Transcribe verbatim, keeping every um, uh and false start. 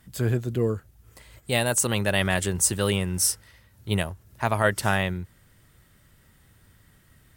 to hit the door. Yeah, and that's something that I imagine civilians, you know, have a hard time